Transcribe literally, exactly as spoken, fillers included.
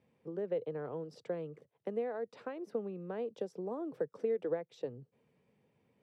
live it in our own strength, and there are times when we might just long for clear direction.